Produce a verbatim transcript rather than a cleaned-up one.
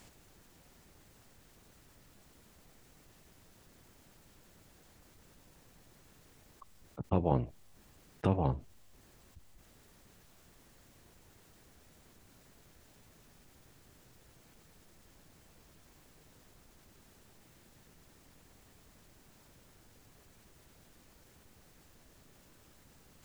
طبعا. طبعا.